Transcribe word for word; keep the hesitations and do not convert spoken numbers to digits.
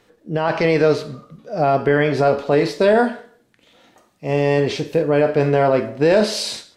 knock any of those uh, bearings out of place there. And it should fit right up in there like this.